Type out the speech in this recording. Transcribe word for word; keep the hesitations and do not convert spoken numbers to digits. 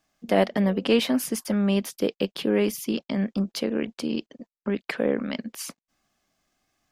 that a navigation system meets the accuracy and integrity requirements.